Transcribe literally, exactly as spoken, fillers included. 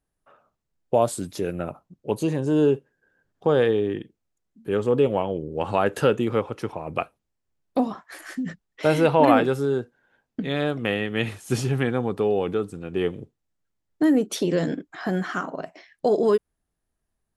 花时间啊。我之前是会，比如说练完舞，我还特地会去滑板，哇，但是后那你来就是因为没没时间没那么多，我就只能练舞。那你体能很好诶，我我